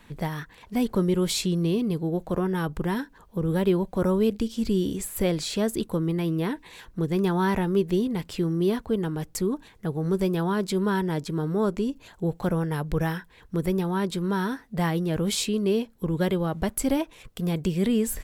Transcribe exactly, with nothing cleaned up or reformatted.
Thaa ikũmi rũcinĩ nĩ gũgũkorwo na mbura, ũrugarĩ ũgũkorwo wĩ digiri Celsius ikũmi na inya, mũthenya wa aramithi na kiumia kwĩna matu, naguo mũthenya wa jumaa na jumamothi gũkorwo na mbura. Mũthenya wa jumaa thaa inya rũcinĩ ũrugarĩ wambatĩre nginya degrees